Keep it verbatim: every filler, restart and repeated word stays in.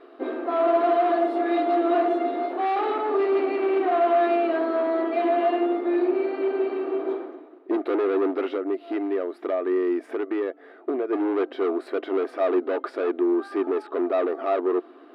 Intoniranjem državnih himni Australije i Srbije u nedelju uveče u svečanoj sali Dockside u sidnejskom Darling Harboru